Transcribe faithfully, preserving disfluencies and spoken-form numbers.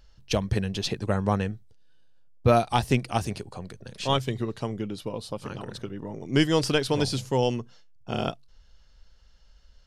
jump in and just hit the ground running. But I think I think it will come good next year. I think it will come good as well, so I think I that agree. one's going to be wrong. Moving on to the next one. Wrong. This is from... Uh,